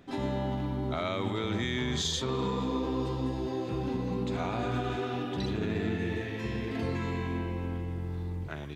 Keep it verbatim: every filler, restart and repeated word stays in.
I will hear so tired today. And he